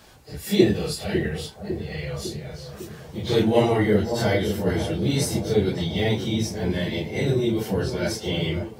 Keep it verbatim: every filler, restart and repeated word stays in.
defeated those Tigers in the A L C S. He played one more year with the Tigers before he was released. He played with the Yankees, and then in Italy before his last game,